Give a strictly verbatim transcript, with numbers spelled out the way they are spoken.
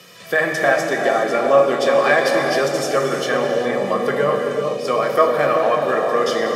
Fantastic guys, I love their channel. I actually just discovered their channel only a month ago, so I felt kind of awkward approaching them.